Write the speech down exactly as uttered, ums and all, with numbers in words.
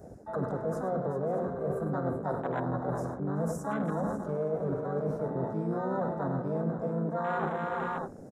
porque el peso de poder es fundamental para la democracia. No es sano que el Poder Ejecutivo también tenga